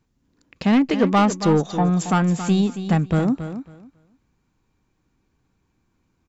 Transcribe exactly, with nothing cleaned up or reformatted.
Can I take a bus to Hong San See Temple?